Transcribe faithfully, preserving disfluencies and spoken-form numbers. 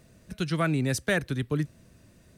Giovannini, esperto di politica